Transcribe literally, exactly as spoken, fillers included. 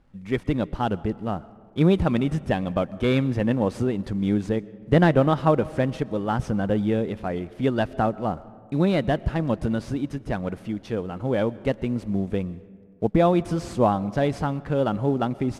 drifting apart a bit 啦。因为他们一直讲 about games and then 我是 into music. Then I don't know how the friendship will last another year if I feel left out 啦。因为 at that time 我真的是一直讲我的 future， 然后我要 get things moving。我不要一直爽在上课，然后浪费时